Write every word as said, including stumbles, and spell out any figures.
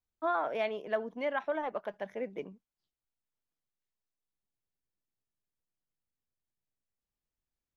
اه يعني لو اتنين راحوا لها يبقى كتر خير الدنيا.